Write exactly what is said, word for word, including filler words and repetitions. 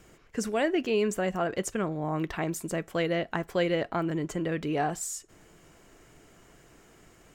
Because one of the games that I thought of, it's been a long time since I played it. I played it on the Nintendo D S.